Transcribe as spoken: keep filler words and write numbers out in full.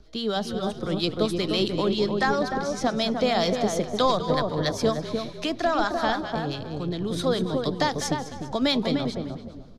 unos proyectos de ley orientados precisamente a este sector de la población que trabaja eh, con el uso del mototaxi. Coméntenos.